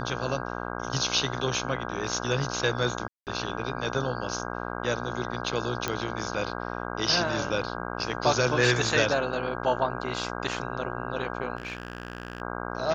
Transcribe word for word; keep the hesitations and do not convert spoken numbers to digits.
falan ilginç bir şekilde hoşuma gidiyor. Eskiden hiç sevmezdim böyle şeyleri. Neden olmaz? Yarın öbür gün çoluğun çocuğun izler, eşin He. izler, işte kuzenlerin işte izler. Şey derler böyle, baban gençlikte şunları bunları yapıyormuş.